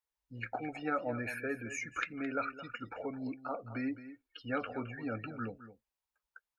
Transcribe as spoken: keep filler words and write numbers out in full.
Il convient en effet de supprimer l'article premier A B qui introduit un doublon.